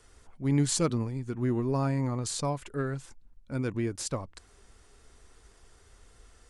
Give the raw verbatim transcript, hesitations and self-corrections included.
We knew suddenly that we were lying on a soft earth and that we had stopped.